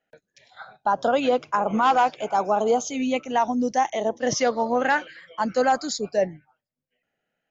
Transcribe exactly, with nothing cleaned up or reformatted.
Patroiek, armadak eta guardia zibilek lagunduta errepresio gogorra antolatu zuten.